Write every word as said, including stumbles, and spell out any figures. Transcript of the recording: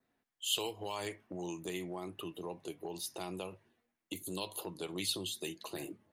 So why would they want to drop the gold standard if not for the reasons they claim?